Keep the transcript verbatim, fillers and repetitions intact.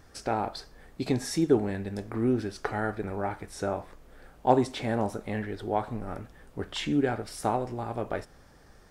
stops, you can see the wind in the grooves it's carved in the rock itself. All these channels that Andrea is walking on were chewed out of solid lava by